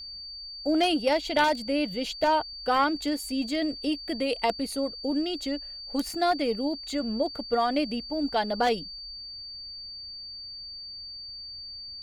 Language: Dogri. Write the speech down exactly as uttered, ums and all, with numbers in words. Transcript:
उ'नें यशराज दे रिश्ता काम च सीजन इक दे एपिसोड उन्नी च हुस्ना दे रूप च मुक्ख परौह्‌ने दी भूमका नभाई।